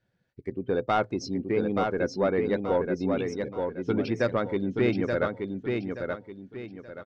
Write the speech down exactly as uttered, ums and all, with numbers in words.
e che tutte le parti si impegnino per attuare gli accordi di Minsk. Sollecitato anche l'impegno per